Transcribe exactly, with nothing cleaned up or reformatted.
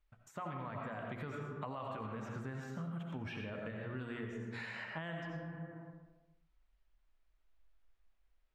Something like that, because I love doing this, because there's so much bullshit out there, it really is. And